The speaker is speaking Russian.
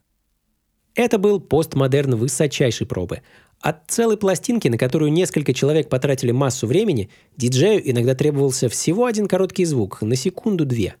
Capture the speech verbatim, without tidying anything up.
Это был постмодерн высочайшей пробы. От целой пластинки, на которую несколько человек потратили массу времени, диджею иногда требовался всего один короткий звук, на секунду-две.